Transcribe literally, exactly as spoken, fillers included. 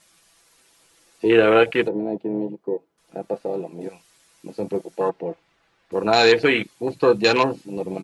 Sí, la verdad que también aquí en México ha pasado lo mismo. No se han preocupado por, por nada de eso y justo ya nos normalizamos